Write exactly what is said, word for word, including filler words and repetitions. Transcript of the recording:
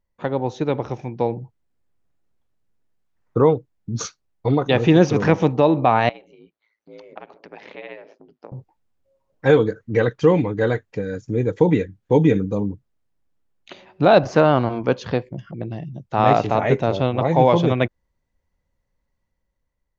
حاجة بسيطة بخاف من الضلمة. رو امك يعني في عملت ناس تروما. بتخاف من الضلمة عادي، أنا كنت بخاف من الضلمة. ايوه جا- جالك تروما، جالك آه، اسمه ايه ده، فوبيا فوبيا من الضلمه. لا بس أنا أنا ما بقتش خايف من- منها يعني، تع- ماشي تعديتها عشان ساعتها، أنا ما عادي قوي، عشان فوبيا. أنا